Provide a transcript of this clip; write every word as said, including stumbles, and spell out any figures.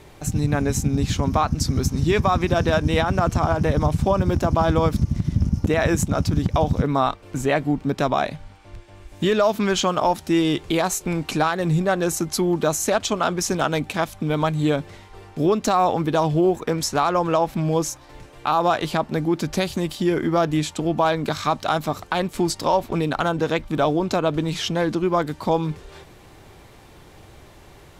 Hindernissen nicht schon warten zu müssen. Hier war wieder der Neandertaler, der immer vorne mit dabei läuft. Der ist natürlich auch immer sehr gut mit dabei. Hier laufen wir schon auf die ersten kleinen Hindernisse zu. Das zerrt schon ein bisschen an den Kräften, wenn man hier runter und wieder hoch im Slalom laufen muss. Aber ich habe eine gute Technik hier über die Strohballen gehabt. Einfach einen Fuß drauf und den anderen direkt wieder runter. Da bin ich schnell drüber gekommen.